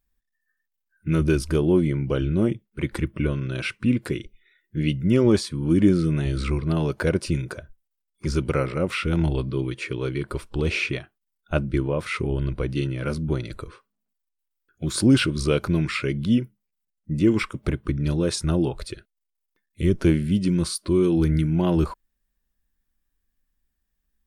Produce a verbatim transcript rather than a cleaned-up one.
Над изголовьем больной, прикрепленная шпилькой, виднелась вырезанная из журнала картинка, изображавшая молодого человека в плаще, отбивавшего нападение разбойников. Услышав за окном шаги, девушка приподнялась на локте. И это, видимо, стоило немалых